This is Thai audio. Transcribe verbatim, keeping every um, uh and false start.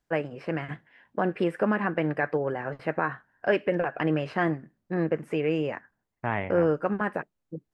อะไรอย่างงี้ใช่ไหมวันพีซก็มาทำเป็นการ์ตูนแล้วใช่ป่ะเอ้ยเป็นแบบแอนิเมชันอืมเป็นซีรีส์อ่ะใช่เออครับก็มาจาก